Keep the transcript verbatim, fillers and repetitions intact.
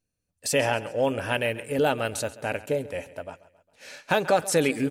Sehän on hänen elämänsä tärkein tehtävä. Hän katseli